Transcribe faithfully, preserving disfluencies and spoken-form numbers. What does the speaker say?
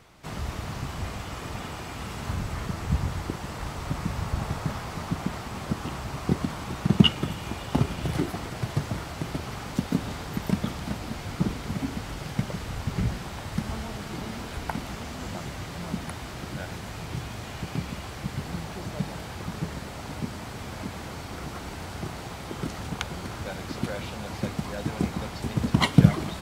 That expression, it's like the other one, he looks into the jumps.